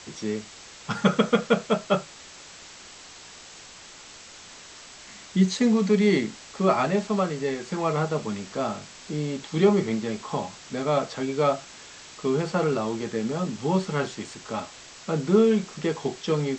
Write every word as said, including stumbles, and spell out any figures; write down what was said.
그치? 이 친구들이 그 안에서만 이제 생활을 하다 보니까 이 두려움이 굉장히 커. 내가 자기가 그 회사를 나오게 되면 무엇을 할 수 있을까? 아, 늘 그게 걱정이고